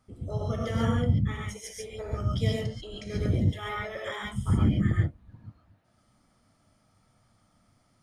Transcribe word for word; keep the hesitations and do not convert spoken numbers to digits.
overturned and six people were killed, including the driver and fireman.